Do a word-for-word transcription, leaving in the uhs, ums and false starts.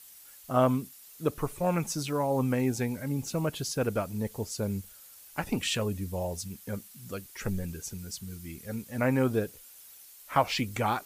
Um, the performances are all amazing. I mean, so much is said about Nicholson. I think Shelley Duvall's uh, like tremendous in this movie, and and I know that how she got